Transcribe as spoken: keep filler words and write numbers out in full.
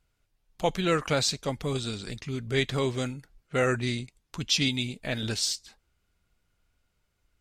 Popular classic composers include Beethoven, Verdi, Puccini and Liszt.